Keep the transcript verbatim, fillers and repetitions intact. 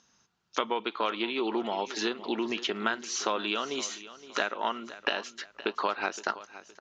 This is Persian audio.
و با بکارگیری علوم حافظه، علومی که من سالیانی است در آن دست به کار هستم.